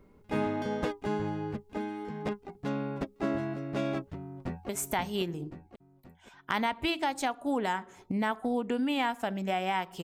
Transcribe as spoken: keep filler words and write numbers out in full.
stahili. Anapika chakula na kuhudumia familia yake.